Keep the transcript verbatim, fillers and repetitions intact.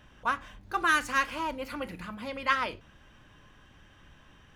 วะก็มาช้าแค่นี้ทำไมถึงทำให้ไม่ได้